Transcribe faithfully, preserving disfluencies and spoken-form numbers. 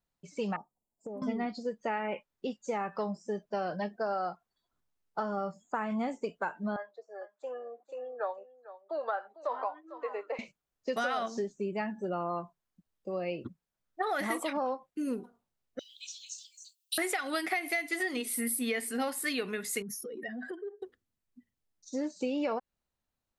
系嘛，所以我现在嗯就是在一家公司的那个呃 finance department，就是金金融部门做工，对对对，就做哇哦，实习这样子咯。对，然后那我很想，过后嗯，我很想问看一下，就是你实习的时候是有没有薪水的？实习有